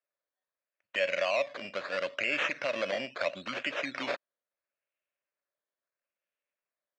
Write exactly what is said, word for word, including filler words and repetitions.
Der Rat und das Europäische Parlament haben diesbezüglich